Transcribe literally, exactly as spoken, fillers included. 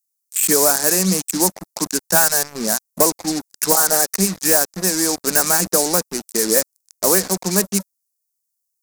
شێوە هەرێمێکی وەکو کوردستانە نییە، بەڵکو تواناکەی زیاترەوێ و بنەمای دەوڵەتێکەوێ. ئەوەی حکوومەتی